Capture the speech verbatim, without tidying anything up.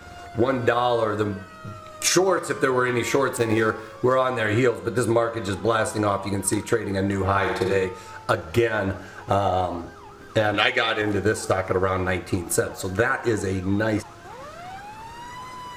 one dollar. The shorts, if there were any shorts in here, were on their heels, but this market just blasting off. You can see trading a new high today again. Um, and I got into this stock at around nineteen cents. So that is a nice